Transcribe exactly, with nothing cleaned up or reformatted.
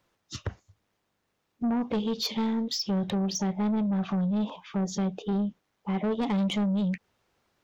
ما به هیچ رمز یا دور زدن موانع حفاظتی برای انجام این